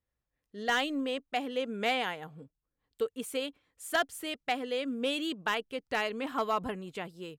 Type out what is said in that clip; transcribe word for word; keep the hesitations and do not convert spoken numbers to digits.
Line میں پہلے میں آیا ہوں، تو اسے سب سے پہلے میری بائیک کے ٹائر میں ہوا بھرنی چاہیے۔